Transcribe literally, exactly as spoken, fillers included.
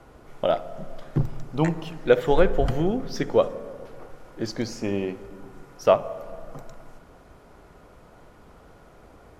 Voilà. Donc, la forêt pour vous, c'est quoi? Est-ce que c'est ça?